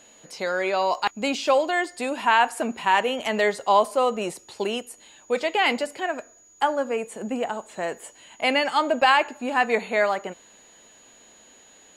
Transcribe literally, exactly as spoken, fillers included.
material. These shoulders do have some padding, and there's also these pleats, which again just kind of elevates the outfits. And then on the back, if you have your hair like an